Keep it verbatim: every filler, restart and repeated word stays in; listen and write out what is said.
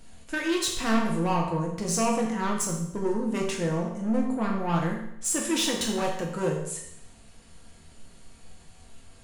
For each pound of logwood, dissolve an ounce of blue vitriol in lukewarm water, sufficient to wet the goods.